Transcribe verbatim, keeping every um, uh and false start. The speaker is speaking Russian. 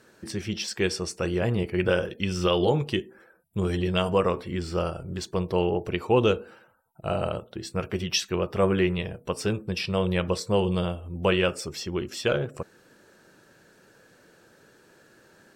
специфическое состояние, когда из-за ломки, ну или наоборот, из-за беспонтового прихода, а, то есть наркотического отравления, пациент начинал необоснованно бояться всего и вся.